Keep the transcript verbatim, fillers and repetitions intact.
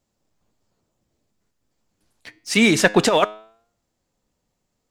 Sí, se ha escuchado